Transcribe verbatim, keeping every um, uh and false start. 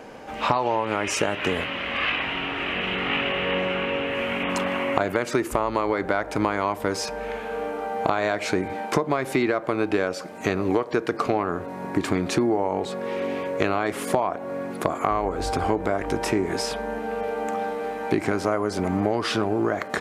how long I sat there. I eventually found my way back to my office. I actually put my feet up on the desk and looked at the corner between two walls, and I fought for hours to hold back the tears because I was an emotional wreck.